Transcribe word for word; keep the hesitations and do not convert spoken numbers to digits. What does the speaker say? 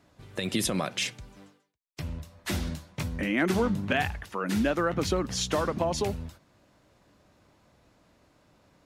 Thank you so much. And we're back for another episode of Startup Hustle.